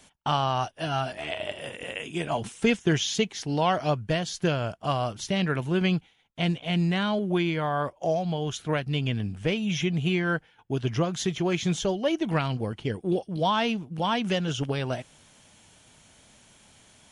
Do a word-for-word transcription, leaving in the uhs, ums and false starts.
uh, uh, you know, fifth or sixth lar- uh, best uh, uh, standard of living. And and now we are almost threatening an invasion here with the drug situation. So lay the groundwork here. Why why Venezuela?